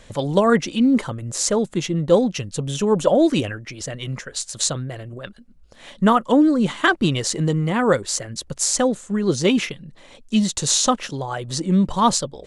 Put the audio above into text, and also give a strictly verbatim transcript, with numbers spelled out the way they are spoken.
If a large income in selfish indulgence absorbs all the energies and interests of some men and women, not only happiness in the narrow sense, but self-realization is to such lives impossible.